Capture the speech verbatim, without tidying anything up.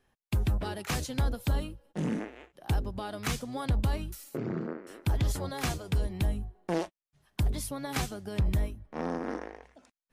About to catch another flight. The apple bottom make him wanna bite. I just wanna have a good night. I just wanna have a good night.